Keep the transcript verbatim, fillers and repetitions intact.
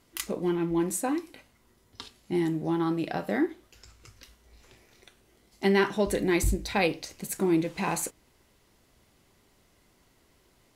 Put one on one side and one on the other. And that holds it nice and tight. That's going to pass